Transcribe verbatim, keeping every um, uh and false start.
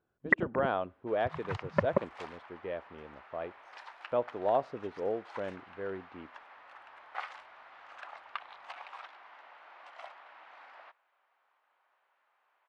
Mister Brown, who acted as a second for Mister Gaffney in the fight, felt the loss of his old friend very deep.